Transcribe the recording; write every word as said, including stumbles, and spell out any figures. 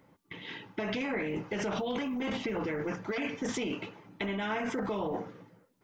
Bagheri is a holding midfielder with great physique and an eye for goal.